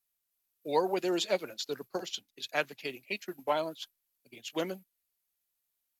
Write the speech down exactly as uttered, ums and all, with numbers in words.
or where there is evidence that a person is advocating hatred and violence against women,